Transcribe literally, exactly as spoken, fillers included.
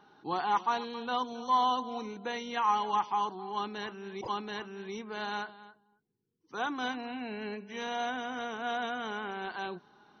وأحل الله البيع وحرم الربا فمن جاءه